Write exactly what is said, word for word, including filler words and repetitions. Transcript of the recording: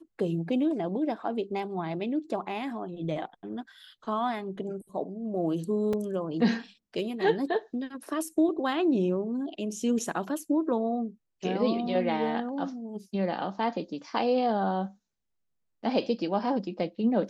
kỳ một cái nước nào bước ra khỏi Việt Nam ngoài mấy nước châu Á thôi thì đều nó khó ăn kinh khủng, mùi hương rồi kiểu như là nó nó fast food quá nhiều, em siêu sợ fast food luôn. Kiểu ví dụ như là ở, như là ở Pháp thì chị thấy uh, nói thiệt chứ chị qua Pháp thì chị tài chuyến đầu